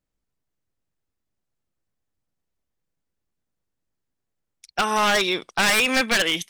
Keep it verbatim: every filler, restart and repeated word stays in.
Ay, ahí me perdiste.